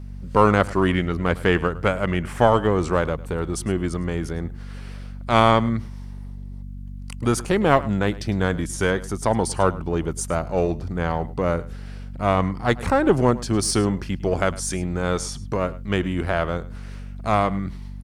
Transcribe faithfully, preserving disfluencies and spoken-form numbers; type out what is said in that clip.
Burn After Reading is my favorite, but I mean, Fargo is right up there. This movie is amazing. Um, this came out in nineteen ninety-six. It's almost hard to believe it's that old now, but um, I kind of want to assume people have seen this, but maybe you haven't. Um,